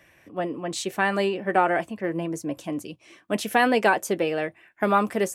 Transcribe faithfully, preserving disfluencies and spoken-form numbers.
When when she finally, her daughter, I think her name is Mackenzie, when she finally got to Baylor, her mom could have